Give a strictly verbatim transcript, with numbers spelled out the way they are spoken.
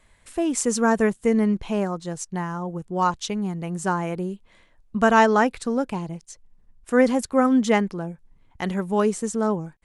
Face is rather thin and pale just now with watching and anxiety, but I like to look at it, for it has grown gentler, and her voice is lower,